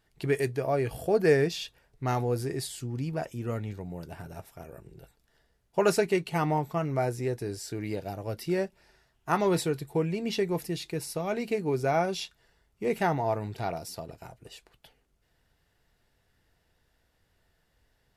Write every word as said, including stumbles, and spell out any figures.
که به ادعای خودش مواضع سوری و ایرانی رو مورد هدف قرار میداد. خلاصه که کماکان وضعیت سوریه قرقاتیه، اما به صورت کلی میشه گفتش که سالی که گذشت یکم آرومتر از سال قبلش بود.